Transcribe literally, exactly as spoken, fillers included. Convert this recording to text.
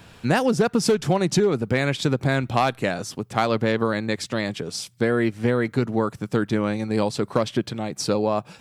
And that was episode twenty-two of the Banished to the Pen podcast with Tyler Baber and Nick Stranges. Very, very good work that they're doing, and they also crushed it tonight. So uh,